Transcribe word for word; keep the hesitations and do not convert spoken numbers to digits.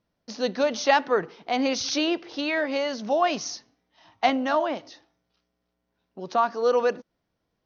is the good shepherd, and his sheep hear his voice and know it. We'll talk a little bit